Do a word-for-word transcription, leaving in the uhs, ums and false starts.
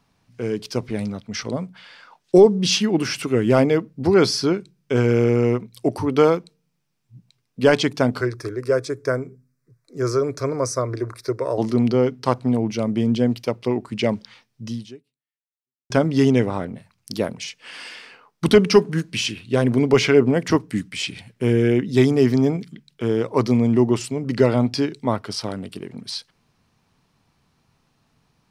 e, kitap yayınlatmış olan. O bir şey oluşturuyor. Yani burası e, okurda gerçekten kaliteli, gerçekten yazarını tanımasam bile bu kitabı aldığımda tatmin olacağım, beğeneceğim kitapları okuyacağım diyecek. Tam bir yayın evi haline gelmiş. Bu tabii çok büyük bir şey. Yani bunu başarabilmek çok büyük bir şey. Ee, yayın evinin e, adının, logosunun bir garanti markası haline gelebilmesi.